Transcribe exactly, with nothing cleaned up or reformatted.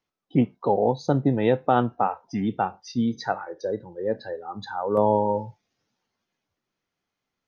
結果身邊咪一班白紙白痴擦鞋仔同你一齊攬炒囉